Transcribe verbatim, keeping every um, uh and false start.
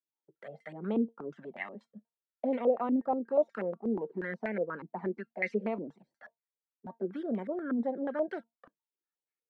ja meikkausvideoista. En ole ainakaan koskaan kuullut hänen sanovan, että hän tykkäisi hevosista. Mutta viime vuonna sen olevan totta.